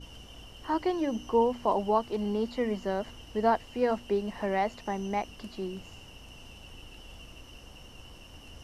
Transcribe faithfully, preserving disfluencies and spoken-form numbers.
How can you go for a walk in a nature reserve without fear of being harassed by macaques?